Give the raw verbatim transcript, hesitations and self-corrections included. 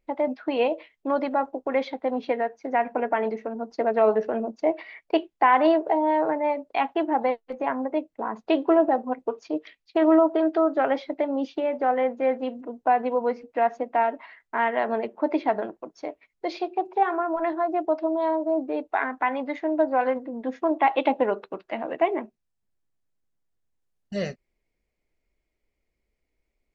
সাথে ধুয়ে নদী বা পুকুরের সাথে মিশে যাচ্ছে, যার ফলে পানি দূষণ হচ্ছে বা জল দূষণ হচ্ছে। ঠিক তারই আহ, মানে একই ভাবে যে আমরা যে প্লাস্টিক গুলো ব্যবহার করছি, সেগুলো কিন্তু জলের সাথে মিশিয়ে জলের যে জীব বা জীববৈচিত্র্য আছে তার আর আহ, মানে ক্ষতি সাধন করছে। তো সেক্ষেত্রে আমার মনে হয় যে প্রথমে আমাদের যে পা- পানি দূষণ বা জলের দূষণটা এটাকে রোধ করতে হবে, তাই না? হ্যাঁ,